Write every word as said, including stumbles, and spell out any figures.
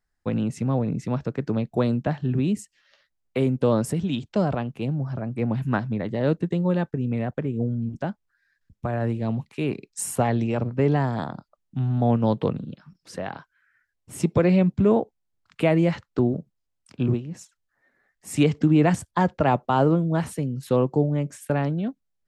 Buenísimo, buenísimo esto que tú me cuentas, Luis. Entonces, listo, arranquemos, arranquemos. Es más, mira, ya yo te tengo la primera pregunta para, digamos que, salir de la monotonía. O sea, si por ejemplo, ¿qué harías tú, Luis, si estuvieras atrapado en un ascensor con un extraño?